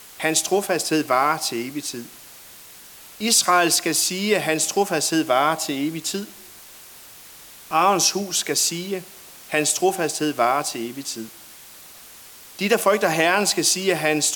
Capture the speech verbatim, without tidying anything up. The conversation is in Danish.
Hans trofasthed varer til evig tid. Israel skal sige, at hans trofasthed varer til evig tid. Arons hus skal sige, at hans trofasthed varer til evig tid. De, der frygter Herren, skal sige, at hans